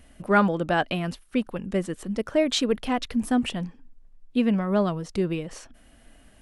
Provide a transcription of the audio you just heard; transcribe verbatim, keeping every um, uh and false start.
grumbled about Anne's frequent visits and declared she would catch consumption. Even Marilla was dubious.